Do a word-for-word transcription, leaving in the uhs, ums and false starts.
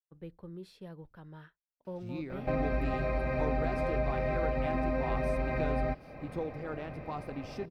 ng'ombe ikũmi cia gũkama. Year, he will be arrested by Herod Antipas because he told Herod Antipas that he should